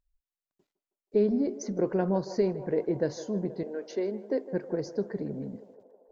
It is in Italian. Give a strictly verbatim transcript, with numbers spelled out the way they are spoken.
Egli si proclamò sempre e da subito innocente per questo crimine.